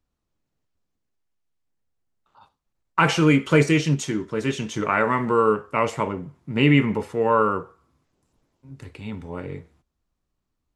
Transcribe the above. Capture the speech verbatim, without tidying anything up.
Actually, PlayStation two, PlayStation two. I remember that was probably maybe even before the Game Boy.